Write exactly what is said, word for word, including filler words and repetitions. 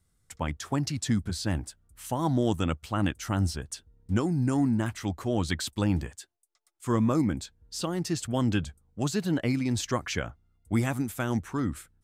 by twenty-two percent, far more than a planet transit. No known natural cause explained it. For a moment, scientists wondered, was it an alien structure? We haven't found proof,